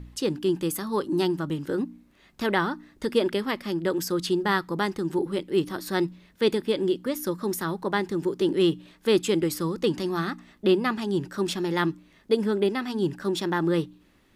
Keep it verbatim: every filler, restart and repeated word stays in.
triển kinh tế xã hội nhanh và bền vững. Theo đó, thực hiện kế hoạch hành động số chín mươi ba của Ban Thường vụ huyện ủy Thọ Xuân về thực hiện nghị quyết số không sáu của Ban Thường vụ Tỉnh ủy về chuyển đổi số tỉnh Thanh Hóa đến năm hai nghìn không trăm hai mươi lăm, định hướng đến năm hai nghìn không trăm ba mươi.